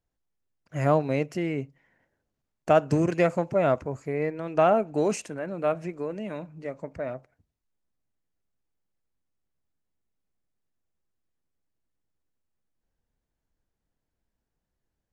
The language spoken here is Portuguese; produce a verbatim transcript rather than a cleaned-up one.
realmente tá duro de acompanhar, porque não dá gosto, né? Não dá vigor nenhum de acompanhar.